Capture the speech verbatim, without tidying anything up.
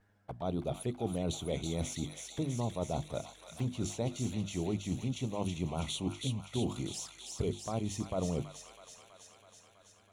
Trabalho da FEComércio R S tem nova data, vinte e sete, vinte e oito e vinte e nove de março, em Torres. Prepare-se para um evento.